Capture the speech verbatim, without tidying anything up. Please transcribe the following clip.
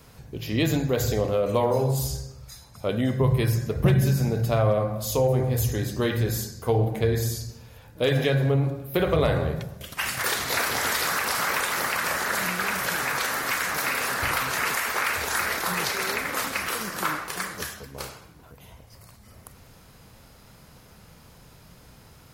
But she isn't resting on her laurels. Her new book is The Princes in the Tower, Solving History's Greatest Cold Case. Ladies and gentlemen, Philippa Langley.